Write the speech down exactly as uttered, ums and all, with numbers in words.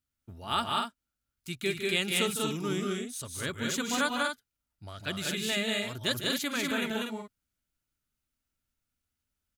वा, ticket cancel करूनय सगळे पयशे परत? म्हाका दिशिल्लें अर्देच पयशे मेळटले म्हूण.